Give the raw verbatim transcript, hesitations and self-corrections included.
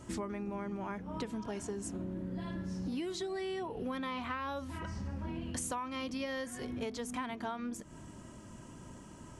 performing more and more, different places. Usually when I have song ideas, it just kind of comes